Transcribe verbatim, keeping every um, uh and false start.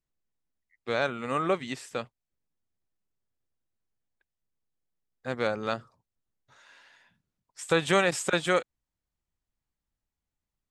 Bello, non l'ho visto. È bella. Stagione, stagione.